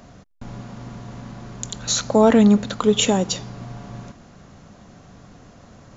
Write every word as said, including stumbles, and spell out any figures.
скоро не подключать